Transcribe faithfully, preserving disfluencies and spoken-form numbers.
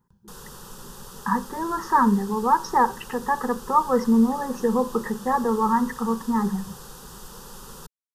Гатило сам дивувався, що так раптово змінились його почуття до луганського князя.